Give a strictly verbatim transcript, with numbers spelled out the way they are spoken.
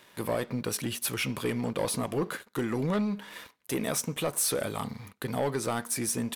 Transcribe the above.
Geweihten das Licht zwischen Bremen und Osnabrück gelungen, den ersten Platz zu erlangen. Genauer gesagt, sie sind